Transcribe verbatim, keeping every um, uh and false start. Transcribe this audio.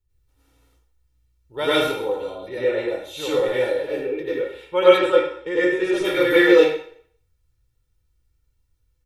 Reservoir Dogs. Yeah, yeah, yeah, sure, yeah. yeah. And, and, but it's like it, it's like a very like